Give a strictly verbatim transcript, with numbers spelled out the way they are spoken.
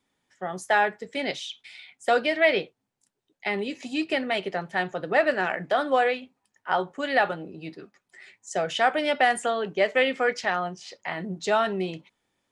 from start to finish. So get ready. And if you can make it on time for the webinar, don't worry, I'll put it up on YouTube. So sharpen your pencil, get ready for a challenge, and join me